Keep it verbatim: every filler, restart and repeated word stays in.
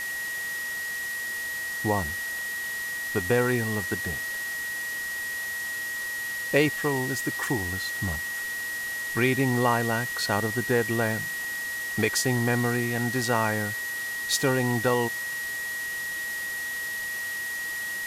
one. The Burial of the Dead. April is the cruelest month, breeding lilacs out of the dead land, mixing memory and desire, stirring dull